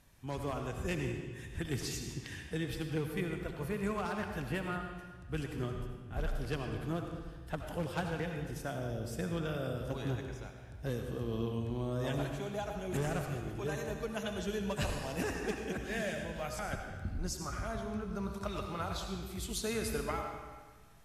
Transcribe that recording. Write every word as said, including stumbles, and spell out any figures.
الموضوع الثاني اللي اللي باش نبداو فيه وننطلقوا فيه اللي هو علاقه الجامعه بالكنود، علاقه الجامعه بالكنود. تحب تقول حاجه رياض انت استاذ ولا خويا هكا صح؟ يعني شو اللي يعرفنا اللي يعرفنا ولا احنا كنا احنا مجهولين المقر معناها. لا موضوع ساعات نسمع حاجه ونبدا متقلق ما نعرفش في سوسه ياسر بعد